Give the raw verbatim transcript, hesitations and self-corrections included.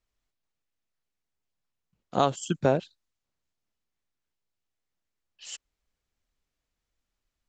Aa, süper.